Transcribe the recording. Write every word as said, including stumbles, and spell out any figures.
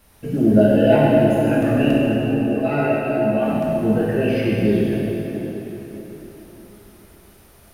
Nulla, è anche estremamente popolare a Cuba, dove cresce bene.